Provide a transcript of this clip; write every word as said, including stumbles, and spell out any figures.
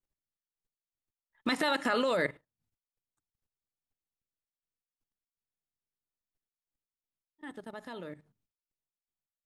Mas tava calor? Ah, então tava calor.